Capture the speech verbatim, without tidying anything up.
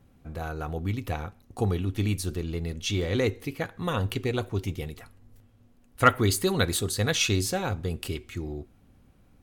dalla mobilità, come l'utilizzo dell'energia elettrica, ma anche per la quotidianità. Fra queste una risorsa in ascesa, benché più